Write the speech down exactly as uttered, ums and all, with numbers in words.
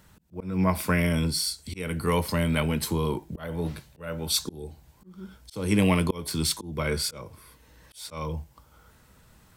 one of my friends, he had a girlfriend that went to a rival rival school. Mm-hmm. So he didn't want to go to the school by himself. So